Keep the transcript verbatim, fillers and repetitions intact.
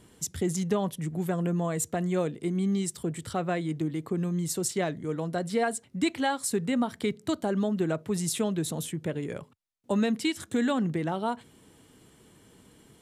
Vice-présidente du gouvernement espagnol et ministre du Travail et de l'Économie sociale, Yolanda Díaz, déclare se démarquer totalement de la position de son supérieur. Au même titre que León Belarra,